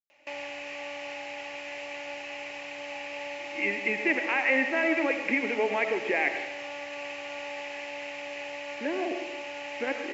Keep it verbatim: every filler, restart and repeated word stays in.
It's different. I, and it's not even like people say, well, Michael Jackson. No. It's not,